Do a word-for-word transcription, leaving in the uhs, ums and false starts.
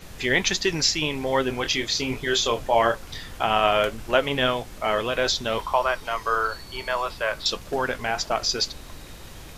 If you're interested in seeing more than what you've seen here so far, uh, let me know or let us know. Call that number, email us at support at mass dot system.